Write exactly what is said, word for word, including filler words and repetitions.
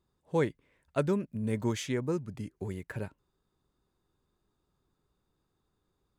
ꯍꯣꯏ ꯑꯗꯨꯝ ꯅꯦꯒꯣꯁꯤꯌꯦꯕꯜꯕꯨꯗꯤ ꯑꯣꯏꯌꯦ ꯈꯔ꯫